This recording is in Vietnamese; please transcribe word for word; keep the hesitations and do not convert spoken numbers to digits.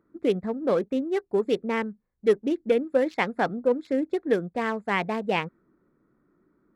truyền thống nổi tiếng nhất của Việt Nam, được biết đến với sản phẩm gốm sứ chất lượng cao và đa dạng.